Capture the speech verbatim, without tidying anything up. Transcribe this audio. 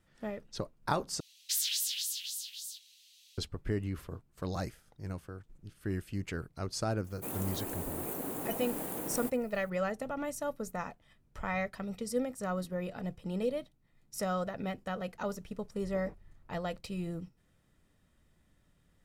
Right. So outside has prepared you for, for life, you know, for for your future outside of the, the music component? I think something that I realized about myself was that prior coming to ZoomX, I was very unopinionated. So that meant that, like, I was a people pleaser. I like to